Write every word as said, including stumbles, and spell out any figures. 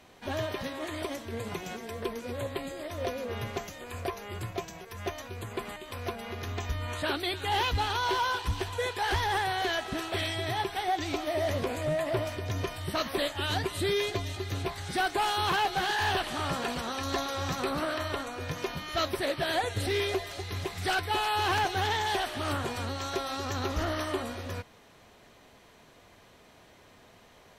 शामी के बाद बैठने के लिए सबसे अच्छी जगह है मैखाना, सबसे अच्छी जगह है मैखाना।